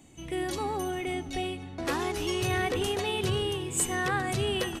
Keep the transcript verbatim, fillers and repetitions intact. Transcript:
मोड़ पे आधी आधी मिली सारी